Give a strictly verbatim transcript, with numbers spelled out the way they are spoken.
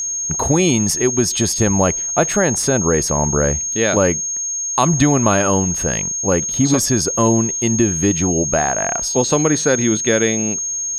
In Queens, it was just him like, I transcend race, hombre. Yeah. Like, I'm doing my own thing. Like, he so, was his own individual badass. Well, somebody said he was getting